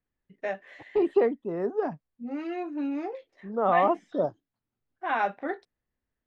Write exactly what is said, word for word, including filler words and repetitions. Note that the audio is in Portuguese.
Tem certeza? Uhum. Mas, Nossa! ah, por quê?